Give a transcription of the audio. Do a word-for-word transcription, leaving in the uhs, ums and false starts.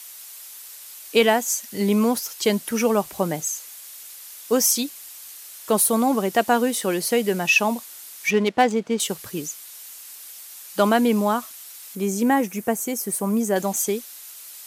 Hélas, les monstres tiennent toujours leurs promesses. Aussi, quand son ombre est apparue sur le seuil de ma chambre, je n'ai pas été surprise. Dans ma mémoire, les images du passé se sont mises à danser,